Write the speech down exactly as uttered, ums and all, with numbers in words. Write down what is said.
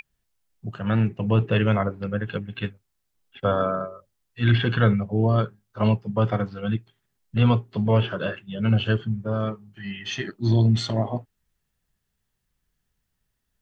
وكمان اتطبقت تقريبا على الزمالك قبل كده. ف ايه الفكرة ان هو طالما اتطبقت على الزمالك ليه ما تطبقش على الاهلي؟ يعني انا شايف ان ده بشيء ظلم الصراحة.